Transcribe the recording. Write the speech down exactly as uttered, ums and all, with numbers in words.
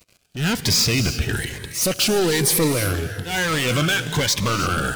You have to say the period. Sexual aids for Larry. Diary of a MapQuest murderer.